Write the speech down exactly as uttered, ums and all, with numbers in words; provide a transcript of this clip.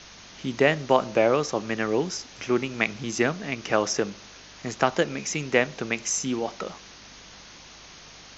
He then bought barrels of minerals, including magnesium and calcium, and started mixing them to make seawater.